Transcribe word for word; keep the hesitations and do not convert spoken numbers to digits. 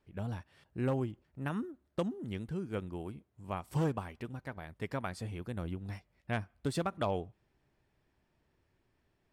Đó là lôi, nắm, túm những thứ gần gũi và phơi bày trước mắt các bạn, thì các bạn sẽ hiểu cái nội dung ngay. Ha, tôi sẽ bắt đầu